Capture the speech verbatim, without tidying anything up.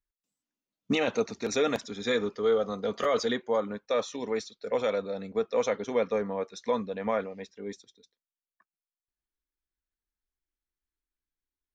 Nimetatutel see õnnestus ja seetõttu võivad nad neutraalse lipu all nüüd taas suurvõistlustel osaleda ning võtta osa ka suvel toimuvatest Londoni maailmameistrivõistlustest.